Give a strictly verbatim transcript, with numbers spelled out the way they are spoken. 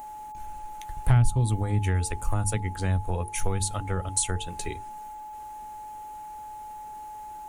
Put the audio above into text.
Pascal's wager is a classic example of choice under uncertainty.